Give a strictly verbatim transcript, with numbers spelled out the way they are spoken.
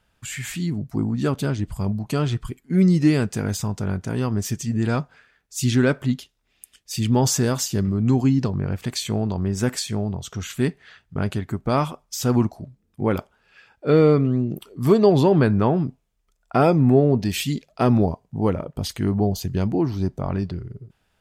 Il suffit, vous pouvez vous dire, tiens, j'ai pris un bouquin, j'ai pris une idée intéressante à l'intérieur, mais cette idée-là, si je l'applique, si je m'en sers, si elle me nourrit dans mes réflexions, dans mes actions, dans ce que je fais, ben quelque part, ça vaut le coup. Voilà. Euh, venons-en maintenant à mon défi à moi. Voilà, parce que bon, c'est bien beau, je vous ai parlé de